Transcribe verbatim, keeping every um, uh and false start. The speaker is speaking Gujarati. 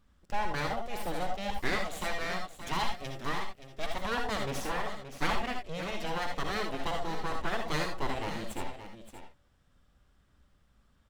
તો મારુતિ સુઝુકી આ દિશામાં જળ ઇંધણ ઇથેનોલના મિશ્રણ હાઇબ્રિડ ઈવી જેવા તમામ વિકલ્પો પર પણ કામ કરી રહી છે.